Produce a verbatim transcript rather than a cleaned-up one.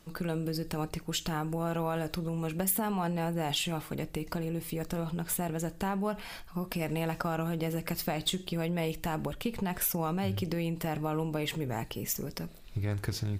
Különböző tematikus táborról tudunk most beszámolni. Az első a fogyatékkal élő fiataloknak szervezett tábor. Akkor kérnélek arra, hogy ezeket fejtsük ki, hogy melyik tábor kiknek szól, melyik időintervallumban és mivel készültök. Igen, köszönjük.